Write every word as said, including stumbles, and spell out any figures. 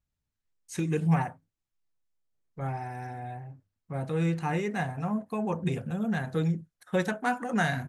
sự linh hoạt. Và và tôi thấy là nó có một điểm nữa là tôi hơi thắc mắc, đó là